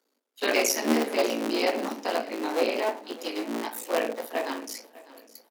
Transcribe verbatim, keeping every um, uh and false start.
Florecen desde el invierno hasta la primavera y tienen una fuerte fragancia.